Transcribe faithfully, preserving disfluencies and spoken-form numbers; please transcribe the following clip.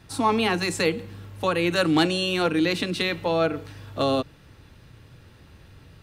Swami, as I said, for either money or relationship or uh,